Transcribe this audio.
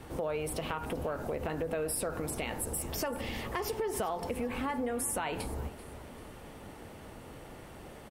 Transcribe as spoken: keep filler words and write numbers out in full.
employees to have to work with under those circumstances. So as a result, if you had no site,